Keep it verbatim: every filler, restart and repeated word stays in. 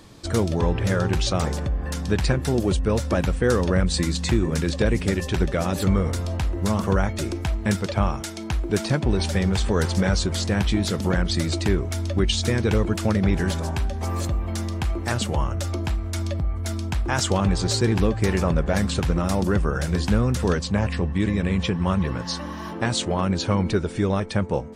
UNESCO World Heritage Site. The temple was built by the pharaoh Ramses the Second and is dedicated to the gods Amun, Ra Parakti, and Ptah. The temple is famous for its massive statues of Ramses the Second, which stand at over twenty meters tall. Aswan. Aswan is a city located on the banks of the Nile River and is known for its natural beauty and ancient monuments. Aswan is home to the Philae Temple,